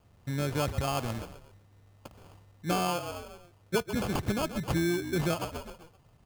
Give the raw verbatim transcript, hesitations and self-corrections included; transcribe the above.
the bottom. Now, what this is connected to is a